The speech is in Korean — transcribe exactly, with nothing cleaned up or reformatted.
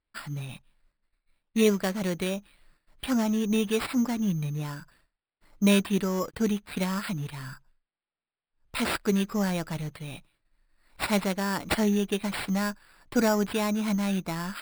네. 예후가 가로되 평안이 네게 상관이 있느냐. 내 뒤로 돌이키라 하니라. 파수꾼이 고하여 가로되 사자가 저희에게 갔으나 돌아오지 아니하나이다